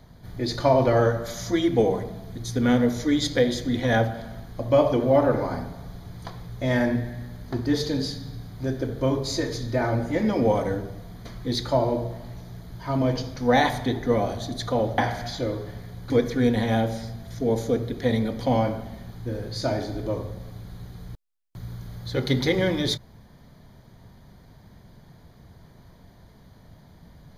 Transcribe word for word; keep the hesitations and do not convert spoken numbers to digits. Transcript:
is called our freeboard. It's the amount of free space we have above the water line. And the distance that the boat sits down in the water is called how much draft it draws. It's called draft. So foot, three and a half, four foot, depending upon the size of the boat. So continuing this